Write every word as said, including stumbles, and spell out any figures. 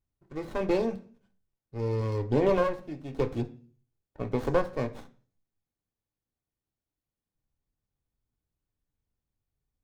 Os preços são bem, é, bem menores que, que aqui. Compensa bastante.